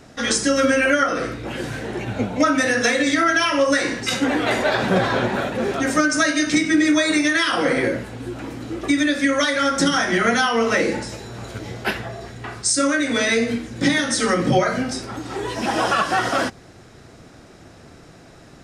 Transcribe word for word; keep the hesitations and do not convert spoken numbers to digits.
You're still a minute early. One minute later, you're an hour late. Your friend's like, you're keeping me waiting an hour here. Even if you're right on time, you're an hour late. So anyway, pants are important.